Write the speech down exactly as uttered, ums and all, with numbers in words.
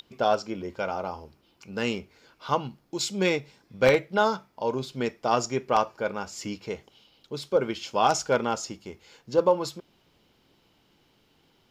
ताजगी लेकर आ रहा हूँ। नहीं, हम उसमें बैठना और उसमें ताजगी प्राप्त करना सीखें, उस पर विश्वास करना सीखें। जब हम उसमें